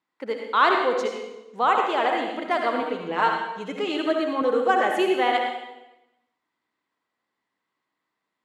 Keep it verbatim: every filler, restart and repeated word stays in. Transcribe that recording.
இது ஆறி போச்சு. வாடிக்கையாளரை இப்படித்தான் கவனிப்பீங்களா? இதுக்கு இருபத்தி மூணு ரூபாய் ரசீது வேற.